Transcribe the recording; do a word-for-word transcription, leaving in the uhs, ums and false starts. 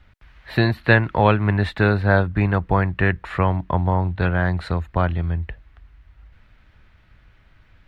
Since then all ministers have been appointed from among the ranks of Parliament.